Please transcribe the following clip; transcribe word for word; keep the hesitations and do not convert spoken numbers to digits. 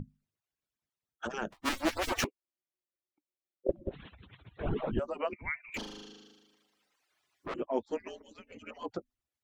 He. Ya da ben böyle akıllı olmadığını biliyorum.